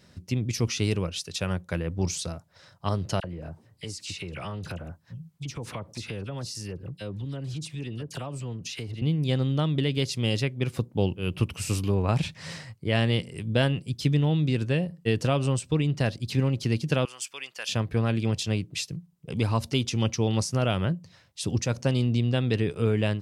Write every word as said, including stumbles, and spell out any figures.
Gittiğim birçok şehir var işte. Çanakkale, Bursa, Antalya, Eskişehir, Ankara. Birçok farklı şehirde maç izledim. Bunların hiçbirinde Trabzon şehrinin yanından bile geçmeyecek bir futbol tutkusuzluğu var. Yani ben iki bin on birde e, Trabzonspor Inter, iki bin on ikideki Trabzonspor Inter Şampiyonlar Ligi maçına gitmiştim. Bir hafta içi maçı olmasına rağmen işte uçaktan indiğimden beri öğlen